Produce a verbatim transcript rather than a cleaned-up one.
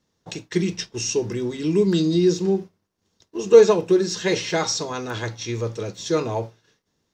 crítico sobre o iluminismo, os dois autores rechaçam a narrativa tradicional